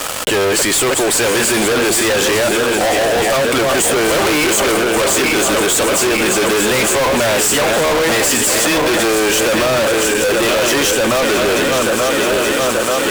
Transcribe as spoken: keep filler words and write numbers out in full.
que c'est sûr qu'au service des nouvelles de C A G A, on, on tente le plus, euh, oui, le plus que possible de, de sortir de, de, de l'information, mais c'est difficile de, de justement de déroger justement de, de, de,